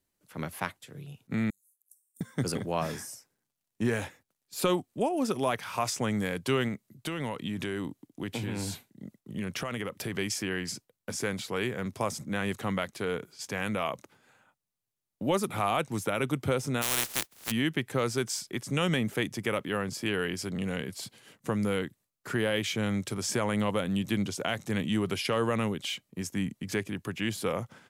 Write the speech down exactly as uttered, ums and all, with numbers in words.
from a factory because mm. it was. Yeah. So what was it like hustling there, doing doing what you do, which mm-hmm. is, you know, trying to get up T V series essentially, and plus now you've come back to stand-up. Was it hard? Was that a good personality for you? Because it's it's no mean feat to get up your own series, and, you know, it's from the creation to the selling of it, and you didn't just act in it, you were the showrunner, which is the executive producer.